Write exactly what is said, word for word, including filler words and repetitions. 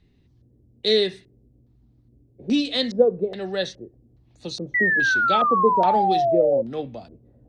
if he ends up getting arrested for some stupid shit, God forbid, I don't wish jail on nobody.